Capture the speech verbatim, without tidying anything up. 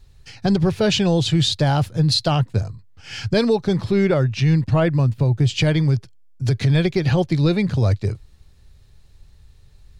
and the professionals who staff and stock them. Then we'll conclude our June Pride Month focus chatting with the Connecticut Healthy Living Collective.